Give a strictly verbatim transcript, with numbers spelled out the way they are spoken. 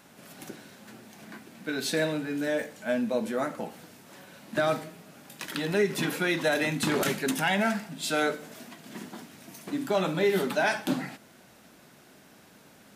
Bit of Sandland in there, and Bob's your uncle. Now, you need to feed that into a container, so you've got a metre of that.